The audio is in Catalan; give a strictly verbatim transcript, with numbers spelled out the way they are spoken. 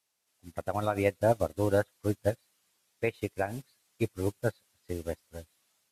Completament la dieta verdures, fruites, peix i crancs i productes silvestres.